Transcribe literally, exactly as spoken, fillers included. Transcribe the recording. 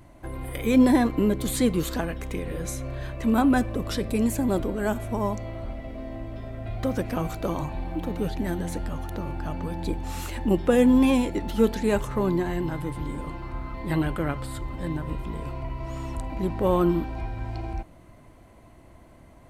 Είναι με τους ίδιους χαρακτήρες. Θυμάμαι το ξεκίνησα να το γράφω το δεκαοκτώ, το δύο χιλιάδες δεκαοκτώ, κάπου εκεί. Μου παίρνει δύο-τρία χρόνια ένα βιβλίο για να γράψω ένα βιβλίο. Λοιπόν,